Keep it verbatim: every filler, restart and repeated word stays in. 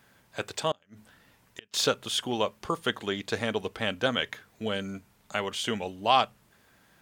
At the time, it set the school up perfectly to handle the pandemic when I would assume a lot